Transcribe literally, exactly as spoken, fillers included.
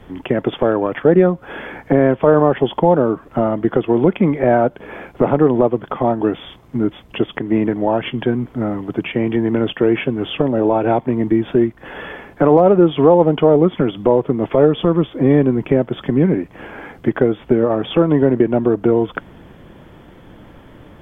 Campus Firewatch Radio and Fire Marshal's Corner, uh, because we're looking at the one hundred eleventh Congress that's just convened in Washington uh, with the change in the administration. There's certainly a lot happening in D C, and a lot of this is relevant to our listeners, both in the fire service and in the campus community, because there are certainly going to be a number of bills